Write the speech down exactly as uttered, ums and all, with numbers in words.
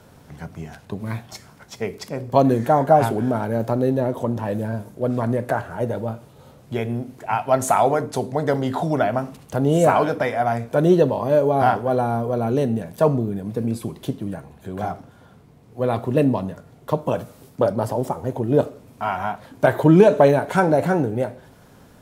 ครับเบียร์ถูกไหมเช็คเช่นพอหนึ่งเก้าเก้าศูนย์มาเนี่ยตอนนี้นะคนไทยเนี่ยวันวันเนี่ยกระหายแต่ว่าเย็นวันเสาร์วันศุกร์มันจะมีคู่ไหนมั้งตอนนี้เสาร์จะเตะอะไรตอนนี้จะบอกให้ว่าเวลาเวลาเล่นเนี่ยเจ้ามือเนี่ยมันจะมีสูตรคิดอยู่อย่างคือว่าเวลาคุณเล่นบอลเนี่ยเขาเปิดเปิดมาสองฝั่งให้คุณเลือกแต่คุณเลือกไปเนี่ยข้างใดข้างหนึ่งเนี่ย